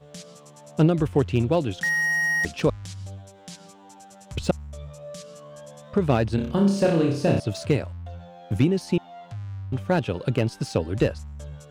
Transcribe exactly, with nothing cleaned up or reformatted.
On number fourteen, Welder's Choice provides an unsettling sense of scale. Venus seems fragile against the solar disk.